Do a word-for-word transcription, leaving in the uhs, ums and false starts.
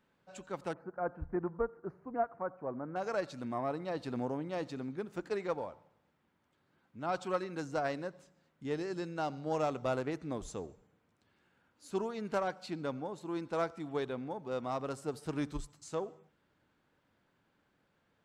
ከፍታችሁ ስቃችሁ ስትሄዱበት እሱም ያቅፋችኋል መናገር አይችልም አማርኛ አይችልም ኦሮምኛ አይችልም ግን ፍቅር ይገባዋል ናቹራሊ እንደዛ አይነት የልዕልና ሞራል ባለቤት ነው ሰው ስሩ ኢንተራክሽን ደግሞ ስሩ ኢንተራክቲቭ ወይ ደግሞ በማህበረሰብ ስሪት ውስጥ ሰው